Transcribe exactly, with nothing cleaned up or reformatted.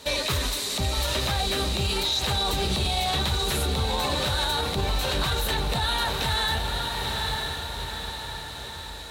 Полюбишь, чтоб не уснула от заката.